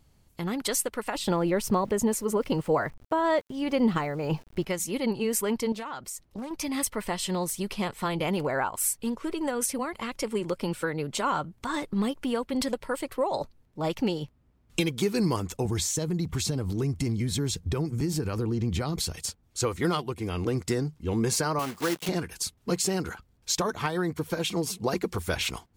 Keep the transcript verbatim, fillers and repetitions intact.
And I'm just the professional your small business was looking for. But you didn't hire me because you didn't use LinkedIn Jobs. LinkedIn has professionals you can't find anywhere else, including those who aren't actively looking for a new job, but might be open to the perfect role, like me. In a given month, over seventy percent of LinkedIn users don't visit other leading job sites. So if you're not looking on LinkedIn, you'll miss out on great candidates, like Sandra. Start hiring professionals like a professional.